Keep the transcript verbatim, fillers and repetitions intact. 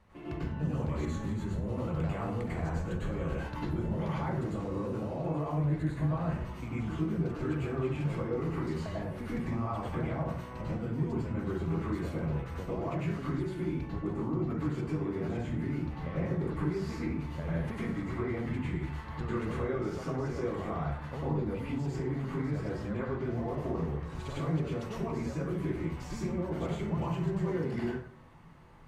Noise uses one of a gallon cast at Toyota, with more hybrids on the road than all other automakers combined, including the third generation Toyota Prius at fifty miles per gallon, and the newest members of the Prius family, the larger Prius V with the room and versatility of an S U V, and the Prius C at fifty-three M P G. During Toyota's summer sales drive, owning a fuel-saving Prius has never been more affordable, starting at just twenty-seven fifty. See your Western Washington Toyota here.